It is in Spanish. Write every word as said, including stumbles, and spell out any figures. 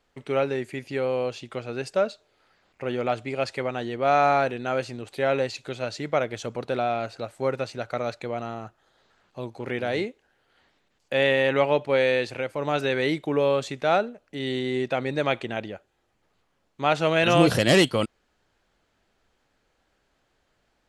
estructural de edificios y cosas de estas. Rollo las vigas que van a llevar, en naves industriales y cosas así, para que soporte las, las fuerzas y las cargas que van a, a ocurrir Ujú. ahí. Eh, luego, pues, reformas de vehículos y tal, y también de maquinaria. Más o Es muy menos, genérico, ¿no?